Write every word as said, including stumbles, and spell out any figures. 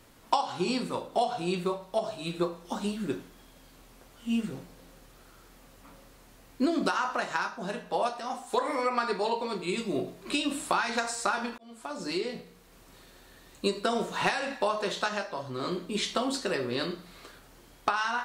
Horrível, horrível, horrível, horrível. Horrível. Não dá pra errar com Harry Potter, é uma forma de bola, como eu digo. Quem faz já sabe como fazer. Então, Harry Potter está retornando, estão escrevendo para